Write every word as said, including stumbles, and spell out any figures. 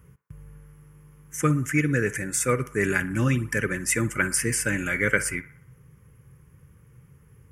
Fue un firme defensor de la no intervención francesa en la Guerra Civil.